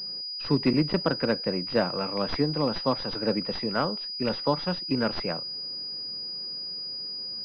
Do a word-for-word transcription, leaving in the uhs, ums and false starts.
S'utilitza per caracteritzar la relació entre les forces gravitacionals i les forces inercials.